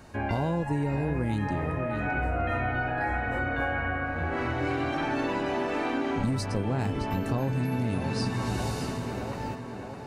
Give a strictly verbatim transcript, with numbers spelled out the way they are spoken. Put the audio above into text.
All the yellow reindeer used to laugh and call him names.